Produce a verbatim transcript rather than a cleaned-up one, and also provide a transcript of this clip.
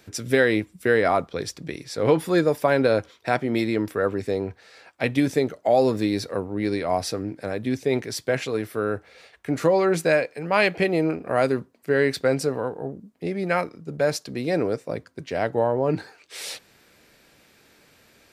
It's a very, very odd place to be. So hopefully they'll find a happy medium for everything. I do think all of these are really awesome. And I do think especially for controllers that, in my opinion, are either very expensive or, or maybe not the best to begin with, like the Jaguar one.